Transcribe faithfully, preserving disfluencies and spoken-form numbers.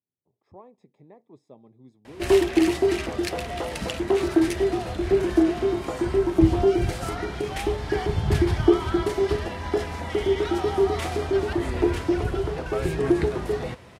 trying to connect with someone who's really